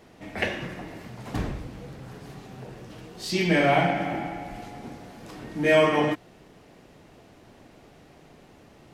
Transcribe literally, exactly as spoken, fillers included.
Σήμερα νεονο...